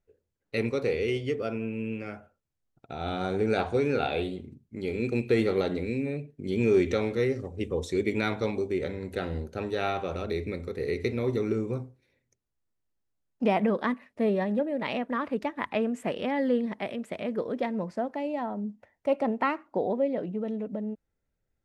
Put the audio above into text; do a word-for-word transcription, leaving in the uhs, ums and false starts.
Em có thể giúp anh à, liên lạc với lại những công ty hoặc là những những người trong cái hiệp hội sữa Việt Nam không? Bởi vì anh cần tham gia vào đó để mình có thể kết nối giao lưu á. Dạ được anh, thì ờ, giống như nãy em nói thì chắc là em sẽ liên hệ, em sẽ gửi cho anh một số cái um, cái contact của với liệu như bên bên